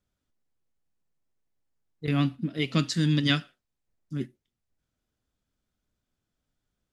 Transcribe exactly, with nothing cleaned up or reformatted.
Et, en- et Quantum Mania. Oui.